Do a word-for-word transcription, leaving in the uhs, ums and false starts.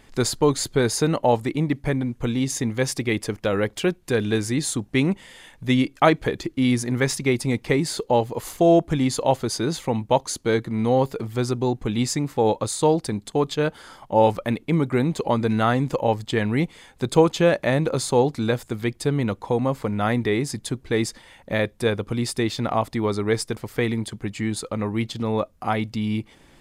The spokesperson of the Independent Police Investigative Directorate, uh, Lizzie Suping, the I P I D is investigating a case of four police officers from Boksburg North Visible Policing for assault and torture of an immigrant on the ninth of January. The torture and assault left the victim in a coma for nine days. It took place at uh, the police station after he was arrested for failing to produce an original I D